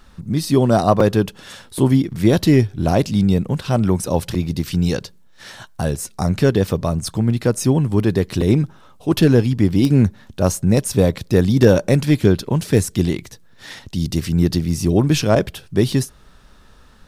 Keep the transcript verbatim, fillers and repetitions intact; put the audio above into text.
Mission erarbeitet sowie Werte, Leitlinien und Handlungsaufträge definiert. Als Anker der Verbandskommunikation wurde der Claim Hotellerie bewegen, das Netzwerk der Leader entwickelt und festgelegt. Die definierte Vision beschreibt, welches